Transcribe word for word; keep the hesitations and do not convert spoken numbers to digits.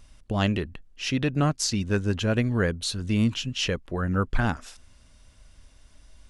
Blinded, she did not see that the jutting ribs of the ancient ship were in her path.